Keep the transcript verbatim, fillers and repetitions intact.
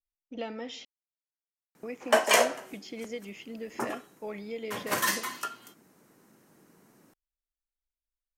La machine Withington utilisait du fil de fer pour lier les gerbes.